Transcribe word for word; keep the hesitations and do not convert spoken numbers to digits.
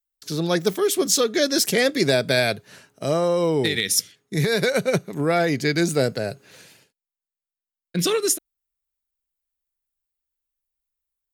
Because I'm like, the first one's so good, this can't be that bad. Oh. It is. Yeah, right. It is that bad. And sort of the